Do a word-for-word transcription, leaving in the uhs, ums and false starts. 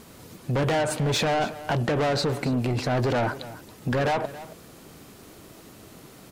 badaaf meeshaa adda baasuuf gingilchaa jira. Gara